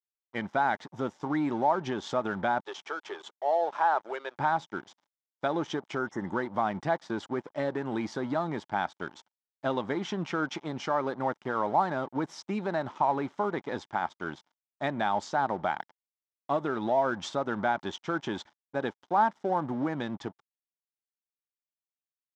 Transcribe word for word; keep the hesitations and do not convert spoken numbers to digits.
In fact, the three largest Southern Baptist churches all have women pastors. Fellowship Church in Grapevine, Texas, with Ed and Lisa Young as pastors. Elevation Church in Charlotte, North Carolina, with Stephen and Holly Furtick as pastors. And now Saddleback. Other large Southern Baptist churches that have platformed women to